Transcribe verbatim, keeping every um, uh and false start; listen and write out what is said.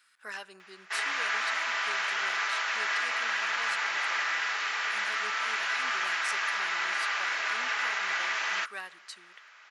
For having been too ready to forgive the witch who had taken her husband from her, and had repaid a hundred acts of kindness by unpardonable ingratitude.